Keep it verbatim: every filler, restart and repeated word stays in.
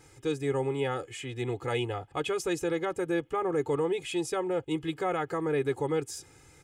din România și din Ucraina. Aceasta este legată de planul economic și înseamnă implicarea Camerei de Comerț